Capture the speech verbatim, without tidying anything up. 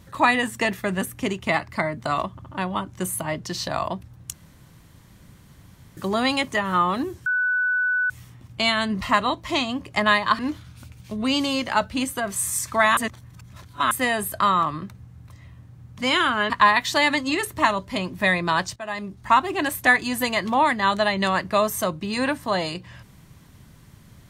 Quite as good for this kitty cat card though. I want this side to show. Gluing it down. And Petal Pink, and I um, we need a piece of scrap. This is um then I actually haven't used Petal Pink very much, but I'm probably going to start using it more now that I know it goes so beautifully.